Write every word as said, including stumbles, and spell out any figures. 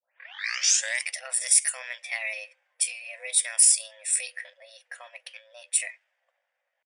Fact of this commentary to the original scene frequently comic in nature.